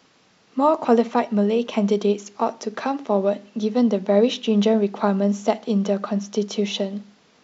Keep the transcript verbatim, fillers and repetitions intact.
more qualified Malay candidates ought to come forward given the very stringent requirements set in the constitution